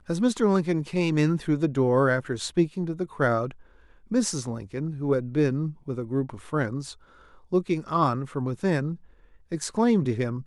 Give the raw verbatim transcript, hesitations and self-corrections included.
As Mister Lincoln came in through the door after speaking to the crowd, Missus Lincoln, who had been, with a group of friends, looking on from within, exclaimed to him,